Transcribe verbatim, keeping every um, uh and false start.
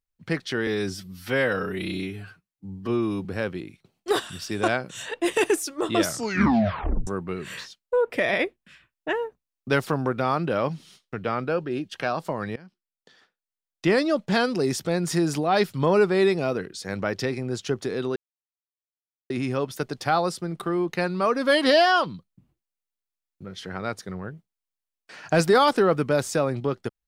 picture is very boob heavy. You see that? It's mostly yeah. over boobs. Okay. Eh. They're from Redondo, Redondo Beach, California. Daniel Pendley spends his life motivating others, and by taking this trip to Italy, he hopes that the Talisman crew can motivate him. I'm not sure how that's going to work. As the author of the best-selling book, The